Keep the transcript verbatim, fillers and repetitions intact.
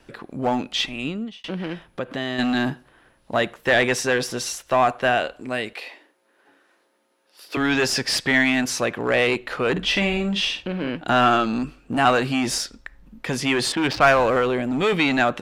like, won't change. Mm-hmm. But then, like, there, I guess there's this thought that, like, through this experience, like, Ray could change. Mm-hmm. Um, now that he's, because he was suicidal earlier in the movie, and now at